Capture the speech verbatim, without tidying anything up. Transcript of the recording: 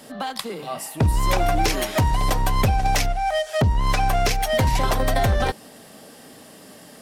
Body.